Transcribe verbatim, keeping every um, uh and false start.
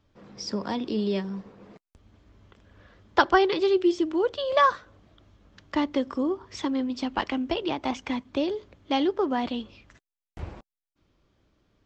Soal Ilya. Tak payah nak jadi busybody lah, kataku sambil mencapakkan beg di atas katil lalu berbaring.